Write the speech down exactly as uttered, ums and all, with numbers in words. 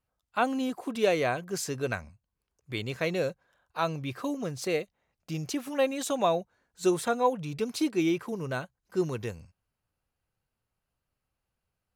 आंनि खुदियाया गोसो गोनां, बेनिखायनो आं बिखौ मोनसे दिन्थिफुंनायनि समाव जौसाङाव दिदोमथि गैयैखौ नुना गोमोदों।